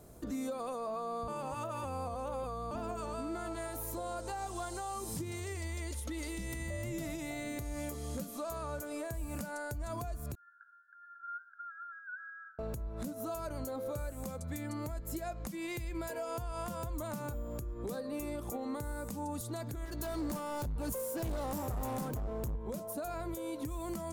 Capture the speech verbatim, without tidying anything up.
दियो मैंने ساده و نوکیش بی هزار و یک رنگ عوض هزار نفر و بیم و تیبی مرامه ولی خومه گوش نکردم و قصه آن و تمی جون